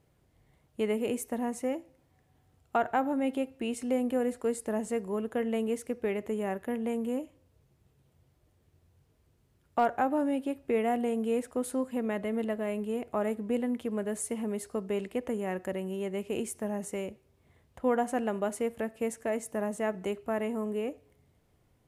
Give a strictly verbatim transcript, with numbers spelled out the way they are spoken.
ये देखिए इस तरह से। और अब हम एक एक पीस लेंगे और इसको इस तरह से गोल कर लेंगे, इसके पेड़े तैयार कर लेंगे। और अब हम एक एक पेड़ा लेंगे, इसको सूखे मैदे में लगाएंगे और एक बेलन की मदद से हम इसको बेल के तैयार करेंगे। ये देखिए इस तरह से। थोड़ा सा लंबा शेप रखें इसका, इस तरह से आप देख पा रहे होंगे।